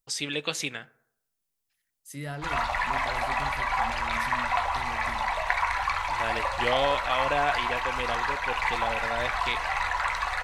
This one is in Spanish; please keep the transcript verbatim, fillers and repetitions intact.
Posible cocina. Sí, dale, me parece perfecto. Me parece tengo tiempo. Vale, yo ahora iré a comer algo porque la verdad es que